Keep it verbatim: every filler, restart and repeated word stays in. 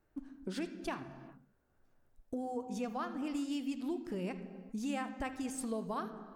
життя. У Євангелії від Луки є такі слова,